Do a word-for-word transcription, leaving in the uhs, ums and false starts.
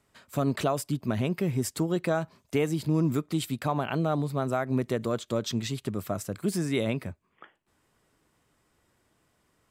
von Klaus-Dietmar Henke, Historiker, der sich nun wirklich wie kaum ein anderer, muss man sagen, mit der deutsch-deutschen Geschichte befasst hat. Grüße Sie, Herr Henke.